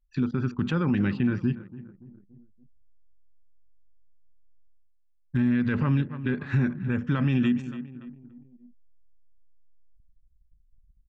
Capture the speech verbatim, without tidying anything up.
Si los has escuchado, me imagino, sí. Eh, de, Fami- de, de Flaming Lips.